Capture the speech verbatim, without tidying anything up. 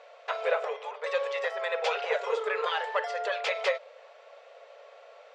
मेरा फ्लो दूर भेजा तुझे जैसे मैंने बॉल किया, तो स्प्रिंट मार फट से चल गेट गेट